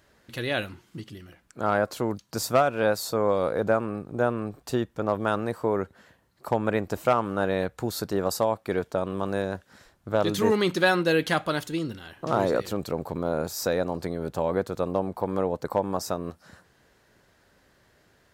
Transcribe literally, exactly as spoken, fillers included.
karriären, Mikael Ymer? Ja, jag tror dessvärre så är den, den typen av människor kommer inte fram när det är positiva saker, utan man är väldigt... Du tror de inte vänder kappan efter vinden här? Nej, jag tror inte de kommer säga någonting överhuvudtaget, utan de kommer återkomma sen